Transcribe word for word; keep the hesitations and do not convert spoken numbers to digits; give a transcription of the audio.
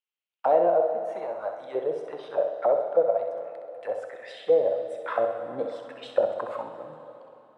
Eine offizielle juristische Aufbereitung des Geschehens hat nicht stattgefunden.